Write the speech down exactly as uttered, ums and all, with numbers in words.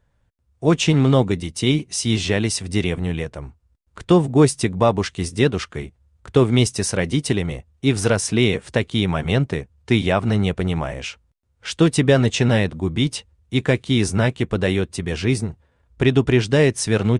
Очень много детей съезжались в деревню летом. Кто в гости к бабушке с дедушкой, кто вместе с родителями, и взрослее в такие моменты ты явно не понимаешь, что тебя начинает губить и какие знаки подает тебе жизнь, предупреждает свернуть